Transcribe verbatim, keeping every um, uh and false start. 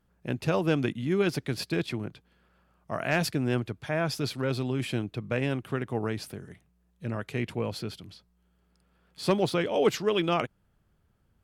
and tell them that you as a constituent are asking them to pass this resolution to ban critical race theory in our K twelve systems. Some will say, oh, it's really not.